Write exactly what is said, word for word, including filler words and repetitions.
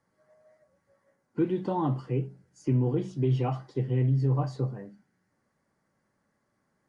Peu de temps après, c'est Maurice Béjart qui réalisera ce rêve.